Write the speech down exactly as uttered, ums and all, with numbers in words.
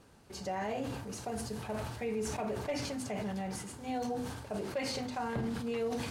Today, response to pub- previous public questions taken on notice is nil. Public question time, nil.